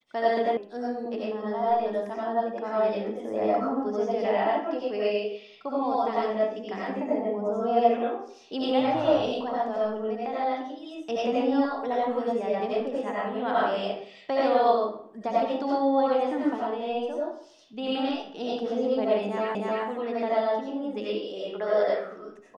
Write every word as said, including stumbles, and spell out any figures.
Cuando te um, el manga de los Canvas de Caballeros de Zodiaco me puse a llorar porque fue como tan gratificante, tan hermoso verlo. Y mira que en cuanto a Fullmetal Alchemist, he tenido la curiosidad de empezarme a ver, pero ya que tú eres tan fan de eso, dime en qué se diferencia Fullmetal Alchemist de eh, Brotherhood.